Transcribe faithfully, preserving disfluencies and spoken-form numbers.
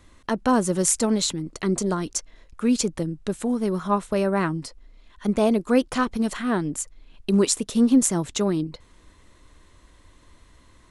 A buzz of astonishment and delight greeted them before they were halfway around, and then a great clapping of hands, in which the king himself joined.